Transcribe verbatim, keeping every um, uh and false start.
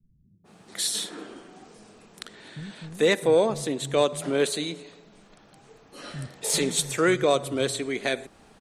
Therefore, since God's mercy, since through God's mercy we have